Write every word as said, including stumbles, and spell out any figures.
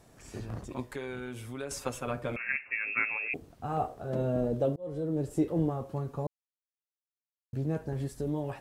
C'est gentil. Donc euh, je vous laisse face à la caméra. Ah, euh, d'abord je remercie Umma point com. بيناتنا justement